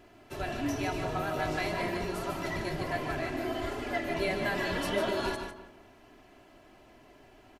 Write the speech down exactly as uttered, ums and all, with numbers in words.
Yang merupakan rangkaian dari Yusuf ketiga kita kemarin, kegiatan ini sudah di